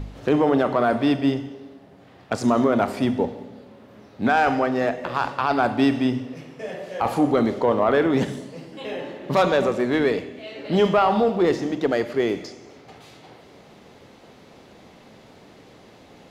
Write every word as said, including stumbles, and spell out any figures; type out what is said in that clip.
Kwa hivyo mwenye kuna bibi asimamiwe na fibo, naye mwenye ha, hana bibi afugwe mikono. Haleluya. Bwana Yesu asifiwe. Nyumba ya Mungu iheshimike, my friend.